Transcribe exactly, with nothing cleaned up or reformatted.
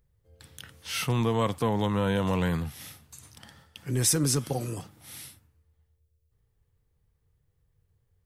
שום דבר טוב לא מאיים עלינו. אני אעשה מזה פורמו.